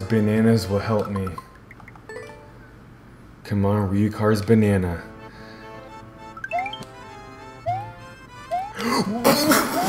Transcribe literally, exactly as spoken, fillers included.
Bananas will help me. Come on, Ryukar's banana.